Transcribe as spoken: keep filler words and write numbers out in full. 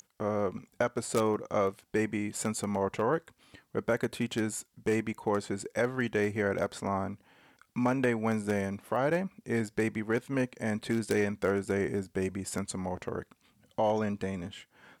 um, episode of Baby Sensomotoric. Rebecca teaches baby courses every day here at Epsilon. Monday, Wednesday, and Friday is Baby Rhythmic, and Tuesday and Thursday is Baby Sensomotoric, all in Danish.